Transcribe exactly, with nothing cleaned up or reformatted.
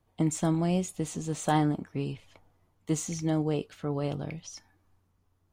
In some ways, this is a silent grief. This is no wake for wailers.